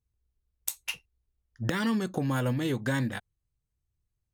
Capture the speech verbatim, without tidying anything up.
Dano me kumalo me Uganda